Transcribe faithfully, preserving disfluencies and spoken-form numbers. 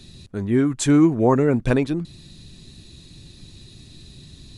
And you too, Warner and Pennington?